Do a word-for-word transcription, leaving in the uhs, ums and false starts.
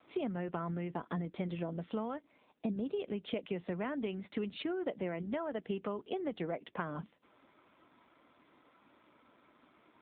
See a mobile mover unattended on the floor, immediately check your surroundings to ensure that there are no other people in the direct path.